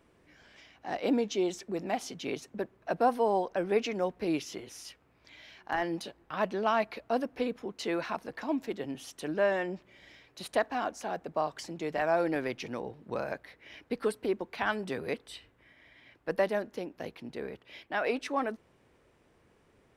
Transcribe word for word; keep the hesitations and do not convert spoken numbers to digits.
uh, images with messages, but above all, original pieces. And I'd like other people to have the confidence to learn to step outside the box and do their own original work, because people can do it, but they don't think they can do it. Now, each one of